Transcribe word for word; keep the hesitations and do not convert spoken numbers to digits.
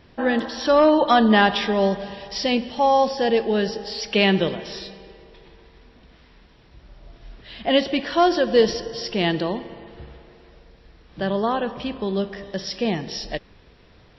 So unnatural, Saint Paul said it was scandalous. And it's because of this scandal that a lot of people look askance at